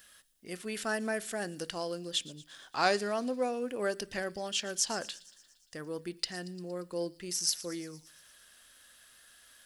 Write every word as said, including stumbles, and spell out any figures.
If we find my friend, the tall Englishman, either on the road or at the Père Blanchard's hut, there will be ten more gold pieces for you."